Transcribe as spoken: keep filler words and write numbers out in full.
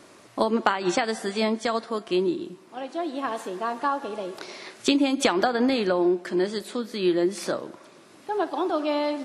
我们把以下的时間交託給你。我哋將以下時間交給你。今天講到的內容可能是出自於人手。今日講到嘅